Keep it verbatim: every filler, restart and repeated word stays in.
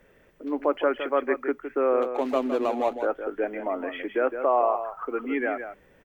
nu face altceva decât să condamne la moarte astfel de animale. Și de asta hrănirea